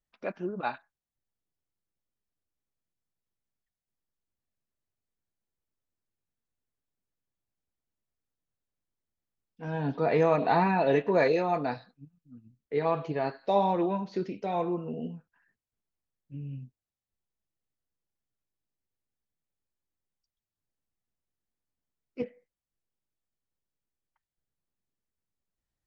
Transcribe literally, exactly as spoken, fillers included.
các thứ bà. À có Aeon, à ở đấy có cả Aeon à. Ừ. Aeon thì là to đúng không, siêu thị to luôn đúng không? Ừ. Cái,